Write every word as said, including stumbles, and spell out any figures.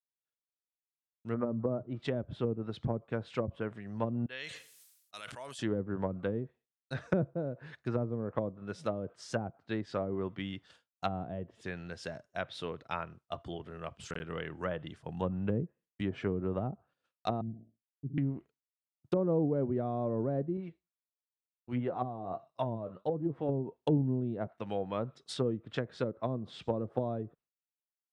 Remember, each episode of this podcast drops every Monday, and I promise you every Monday, because as I'm recording this now, it's Saturday, so I will be uh, editing this episode and uploading it up straight away, ready for Monday. Be assured of that. Um, if you don't know where we are already, we are on audio form only at the moment, so you can check us out on Spotify,